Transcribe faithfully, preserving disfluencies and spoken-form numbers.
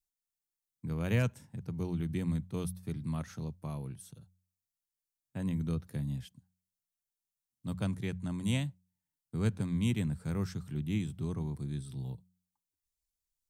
Говорят, это был любимый тост фельдмаршала Паульса. Анекдот, конечно. Но конкретно мне в этом мире на хороших людей здорово повезло.